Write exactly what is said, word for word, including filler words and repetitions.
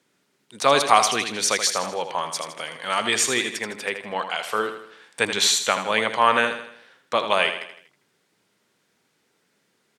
It's always possible you can just like stumble upon something. And obviously it's going to take more effort than just stumbling upon it. But like,